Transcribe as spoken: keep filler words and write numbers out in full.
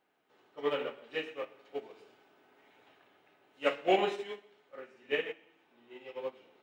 коммунального хозяйства области. Я полностью разделяю мнение Волокжина.